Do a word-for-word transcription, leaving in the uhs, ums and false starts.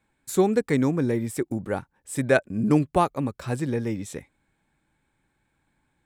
ꯁꯣꯝꯗ ꯀꯩꯅꯣꯝꯃ ꯂꯩꯔꯤꯁꯦ ꯎꯕ꯭ꯔꯥ? ꯁꯤꯗ ꯅꯨꯡꯄꯥꯛ ꯑꯃ ꯈꯥꯖꯤꯜꯂ ꯂꯩꯔꯤꯁꯦ꯫